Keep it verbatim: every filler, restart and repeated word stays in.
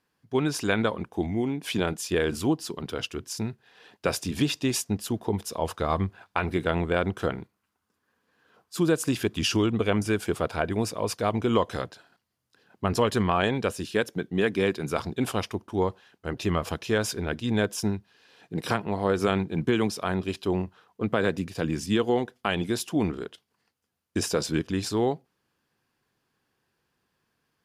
Bundesländer und Kommunen finanziell so zu unterstützen, dass die wichtigsten Zukunftsaufgaben angegangen werden können. Zusätzlich wird die Schuldenbremse für Verteidigungsausgaben gelockert. Man sollte meinen, dass sich jetzt mit mehr Geld in Sachen Infrastruktur, beim Thema Verkehrs-, Energienetzen, in Krankenhäusern, in Bildungseinrichtungen und bei der Digitalisierung einiges tun wird. Ist das wirklich so?